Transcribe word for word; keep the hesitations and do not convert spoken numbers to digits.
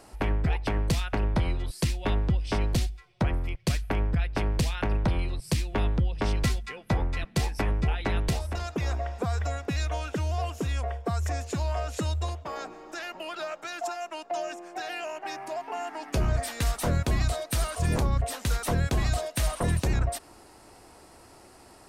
Fica de quatro que o seu amor chegou. Vai, fica, vai ficar de quatro que o seu amor chegou. Eu vou te apresentar e agora vai dormir no Joãozinho, assistir o Rancho do Mar. Tem mulher beijando dois, tem homem tomando gás. Já termina com a G-Rock, cê termina com a Virgínia.